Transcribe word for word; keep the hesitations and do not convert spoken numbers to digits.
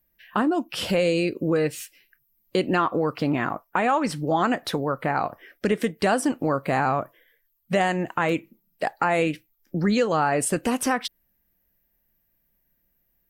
I'm okay with it not working out. I always want it to work out. But if it doesn't work out, then I, I realize that that's actually